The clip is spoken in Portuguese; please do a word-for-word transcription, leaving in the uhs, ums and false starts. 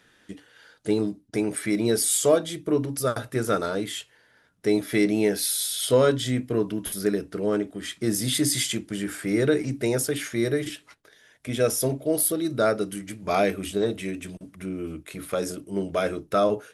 Tem, tem feirinhas só de produtos artesanais, tem feirinhas só de produtos eletrônicos. Existe esses tipos de feira e tem essas feiras que já são consolidadas do- de bairros, né? De, de- do- que faz num bairro tal.